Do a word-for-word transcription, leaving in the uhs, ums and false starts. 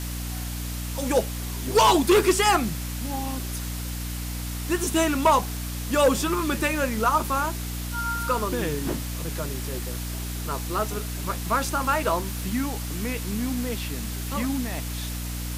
Oh joh. Wow, druk eens M. What? Dit is de hele map. Yo, zullen we meteen naar die lava? Of kan dat nee. niet? Oh, dat kan niet zeker. Nou, laten we... Waar, waar staan wij dan? View, mi, new mission. View oh. next.